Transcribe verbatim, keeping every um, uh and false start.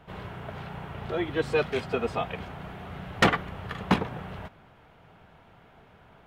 So you just set this to the side.